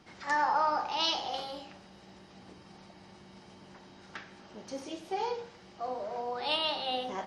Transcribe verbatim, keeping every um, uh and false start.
O O A A. What does he say? O O A A.